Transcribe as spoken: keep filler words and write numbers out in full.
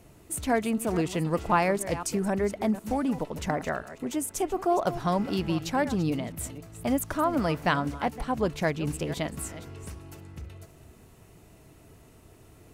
This charging solution requires a two hundred forty volt charger, which is typical of home E V charging units and is commonly found at public charging stations.